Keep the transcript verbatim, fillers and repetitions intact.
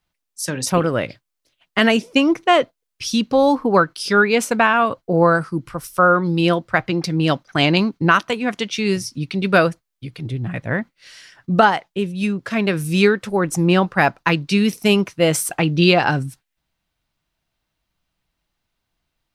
so to speak. Totally. And I think that people who are curious about or who prefer meal prepping to meal planning, not that you have to choose, you can do both, you can do neither. But if you kind of veer towards meal prep, I do think this idea of